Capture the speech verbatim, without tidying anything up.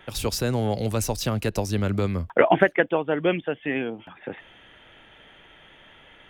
Sur scène, on va sortir un quatorzième album. Alors en fait, quatorze albums, ça c'est... Ça, c'est...